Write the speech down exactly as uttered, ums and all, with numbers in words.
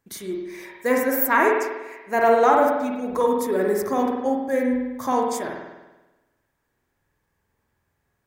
YouTube. There's a site that a lot of people go to, and it's called Open Culture.